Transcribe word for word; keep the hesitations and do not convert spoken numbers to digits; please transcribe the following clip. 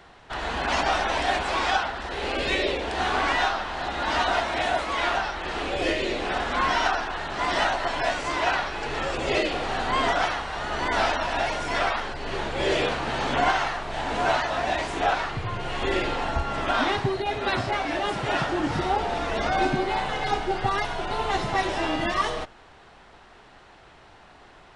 Ocupar tot l'espai central